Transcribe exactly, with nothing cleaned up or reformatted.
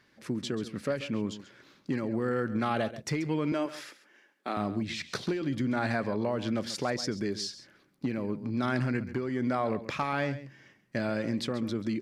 food service professionals, you know, we're not at the table enough. Uh, we clearly do not have a large enough slice of this, you know, nine hundred billion dollar pie uh, in terms of the